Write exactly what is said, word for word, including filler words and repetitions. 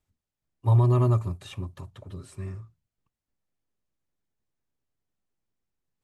ままならなくなってしまったってことですね。